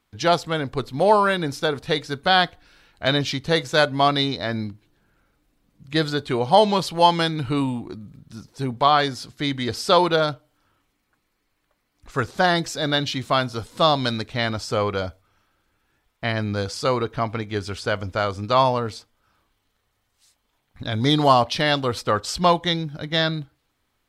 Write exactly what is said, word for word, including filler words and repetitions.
adjustment and puts more in instead of takes it back. And then she takes that money and gives it to a homeless woman who, who buys Phoebe a soda for thanks. And then she finds a thumb in the can of soda. And the soda company gives her seven thousand dollars. And meanwhile, Chandler starts smoking again.